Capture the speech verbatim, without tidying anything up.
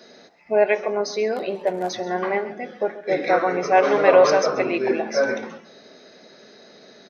Fue reconocido internacionalmente por protagonizar numerosas películas.